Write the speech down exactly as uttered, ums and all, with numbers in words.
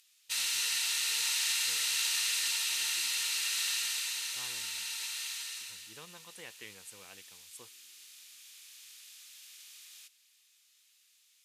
いろんなことやってみるのはすごいあるかも。そう